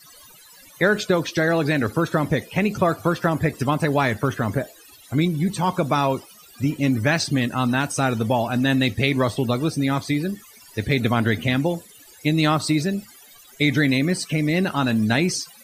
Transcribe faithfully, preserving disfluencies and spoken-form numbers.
Eric Stokes, Jair Alexander, first-round pick. Kenny Clark, first-round pick. Devontae Wyatt, first-round pick. I mean, you talk about the investment on that side of the ball. And then they paid Russell Douglas in the offseason. They paid Devondre Campbell in the offseason. Adrian Amos came in on a nice